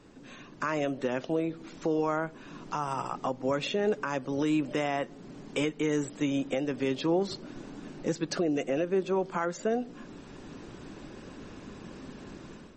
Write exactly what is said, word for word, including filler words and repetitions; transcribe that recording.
I am definitely for uh, abortion. I believe that it is the individuals. It's between the individual person